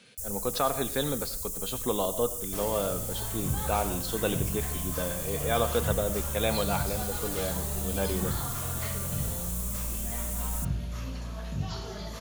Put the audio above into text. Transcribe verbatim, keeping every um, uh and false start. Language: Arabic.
انا ما كنتش عارف الفيلم، بس كنت بشوف له لقطات، اللي هو بشوف ال- بتاع السودا اللي بتلف دي، ده ايه إيه علاقتها بقى بالكلام والاحلام ده كله يعني، السيناريو ده؟